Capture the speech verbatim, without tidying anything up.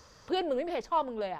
เพื่อนมึงไม่มีใครชอบมึงเลยอะ